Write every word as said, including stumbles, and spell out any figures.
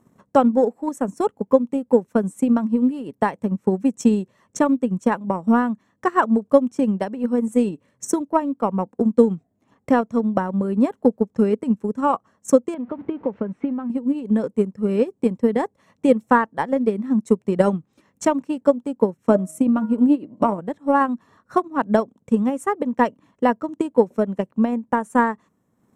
Toàn bộ khu sản xuất của Công ty Cổ phần Xi măng Hữu Nghị tại thành phố Việt Trì trong tình trạng bỏ hoang, các hạng mục công trình đã bị hoen rỉ, xung quanh cỏ mọc um tùm. Theo thông báo mới nhất của Cục Thuế tỉnh Phú Thọ, số tiền Công ty Cổ phần Xi măng Hữu Nghị nợ tiền thuế, tiền thuê đất, tiền phạt đã lên đến hàng chục tỷ đồng. Trong khi Công ty Cổ phần Xi măng Hữu Nghị bỏ đất hoang, không hoạt động thì ngay sát bên cạnh là Công ty Cổ phần Gạch Men Ta Sa